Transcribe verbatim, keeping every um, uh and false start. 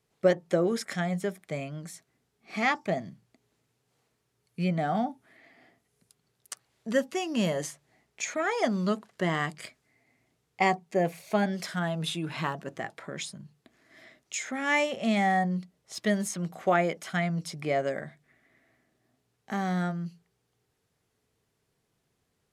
But those kinds of things happen, you know? The thing is, try and look back at the fun times you had with that person. Try and spend some quiet time together. Um,